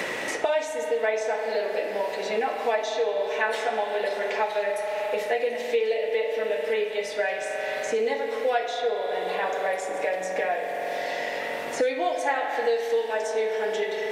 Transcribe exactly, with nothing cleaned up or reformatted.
Spices the race up a little bit more because you're not quite sure how someone will have recovered, if they're going to feel it a bit from a previous race. So you're never quite sure then how the race is going to go. So we walked out for the four by two hundred